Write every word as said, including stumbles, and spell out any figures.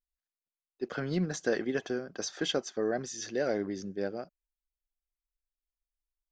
Der Premierminister erwiderte, dass Fisher zwar Ramseys Lehrer gewesen wäre.